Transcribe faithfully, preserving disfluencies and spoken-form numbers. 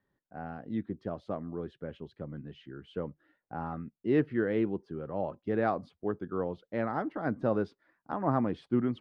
uh, you could tell something really special is coming this year. So um, if you're able to at all, get out and support the girls. And I'm trying to tell this, I don't know how many students